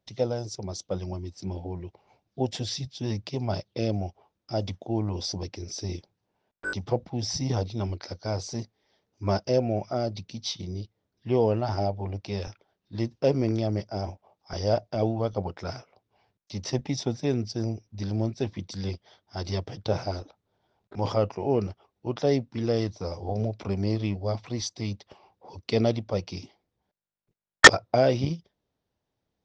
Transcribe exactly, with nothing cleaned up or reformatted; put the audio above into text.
Tikalanse masepaleng wa Metsimaholo o tshositswe ke maemo a dikolo sebakeng seo. Diphaposi ha di na motlakase, maemo a dikitjhene le ona ha a bolokeha, le e meng ya meaho ha ya auwa ka botlalo. Ditshepiso tse entsweng dilemong tse fetileng ha di a phethahala. Mokgatlo ona o tla ipilaetsa ho Mopremeri wa Free State ho kena dipakeng. Baahi